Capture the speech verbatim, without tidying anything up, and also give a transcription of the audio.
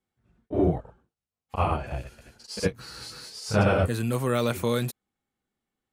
four, five, six, seven. There's another L F O in